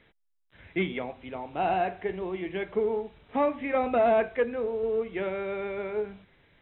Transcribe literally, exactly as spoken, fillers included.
Et en filant ma quenouille, je cours, en filant ma quenouille.